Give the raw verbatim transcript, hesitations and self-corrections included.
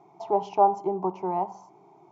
restaurants in Bucharest